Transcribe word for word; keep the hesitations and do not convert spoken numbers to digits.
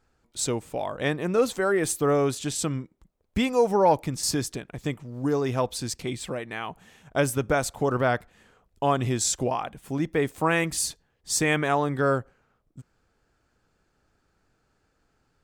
so far. And and those various throws, just some being overall consistent, I think really helps his case right now as the best quarterback on his squad. Felipe Franks, Sam Ehlinger,